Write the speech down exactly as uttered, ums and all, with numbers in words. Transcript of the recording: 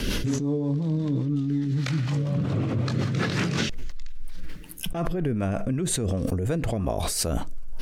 Après-demain, nous serons le vingt-trois mars.